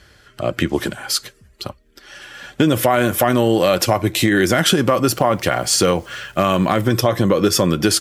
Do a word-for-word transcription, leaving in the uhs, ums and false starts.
uh, people can ask. So then the fi- final uh, topic here is actually about this podcast. So um, I've been talking about this on the Discord.